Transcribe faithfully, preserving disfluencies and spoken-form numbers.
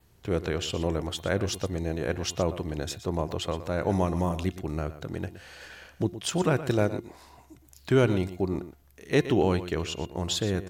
työtä, jossa on olemassa edustaminen ja edustautuminen sit omalta osaltaan ja oman maan lipun näyttäminen. Mutta suurlähettilään työn niin kun etuoikeus on, on se, että